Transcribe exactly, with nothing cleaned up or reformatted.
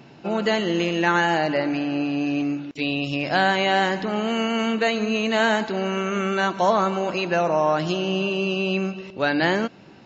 هدى للعالمين فيه آيات بينات مقام إبراهيم ومن